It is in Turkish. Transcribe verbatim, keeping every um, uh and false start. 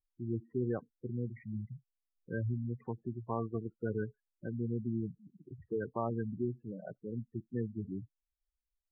bir website yaptırmayı düşünüyorum. E, hem mutfaktaki fazlalıkları hem de ne bileyim işte bazen biliyorsun ya, atıyorum pekmez geliyor.